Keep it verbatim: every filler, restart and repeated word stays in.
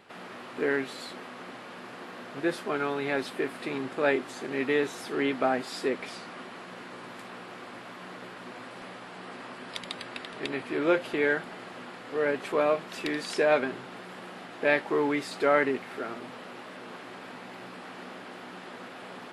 there's this one only has fifteen plates, and it is three by six. And if you look here, we're at twelve two seven, back where we started from.